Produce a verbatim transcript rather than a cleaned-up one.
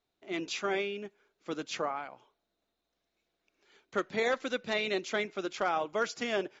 and train for the trial. Prepare for the pain and train for the trial. Verse ten,